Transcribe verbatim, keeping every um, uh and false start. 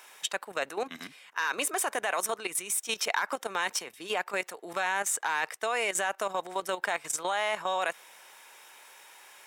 takú vedu. Mm-hmm. A my sme sa teda rozhodli zistiť, ako to máte vy, ako je to u vás a kto je za toho v úvodzovkách zlého